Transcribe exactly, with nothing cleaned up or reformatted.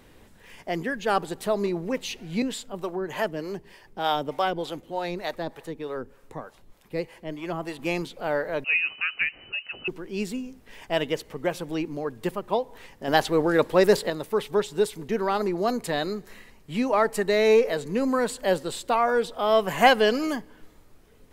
And your job is to tell me which use of the word heaven uh, the Bible's employing at that particular part. Okay? And you know how these games are uh, super easy, and it gets progressively more difficult. And that's where we're going to play this. And the first verse of this from Deuteronomy one ten, you are today as numerous as the stars of heaven.